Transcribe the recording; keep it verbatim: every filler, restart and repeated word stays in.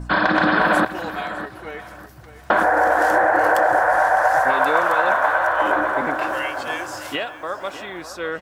Just pull them out real quick. How you doing, brother? Wearing shoes? Yep, burnt my shoes, sir.